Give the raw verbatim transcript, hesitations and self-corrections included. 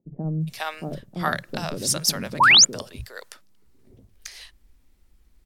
become, become part, part of some sort of accountability group.